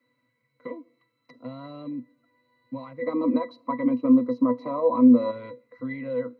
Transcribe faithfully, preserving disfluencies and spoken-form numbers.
Cool. Um, well, I think I'm up next. Like I mentioned, I'm Lucas Martel. I'm the creator